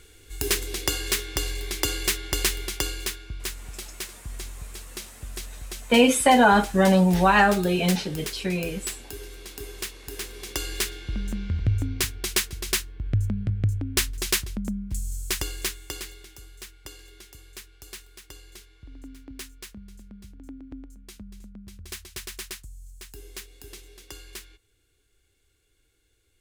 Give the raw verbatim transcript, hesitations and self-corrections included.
They set off running wildly into the trees.